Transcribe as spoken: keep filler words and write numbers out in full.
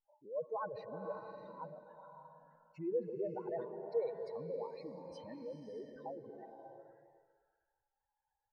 我抓着绳子爬上来，举着手电打量，这个墙洞啊是以前人为掏出来的。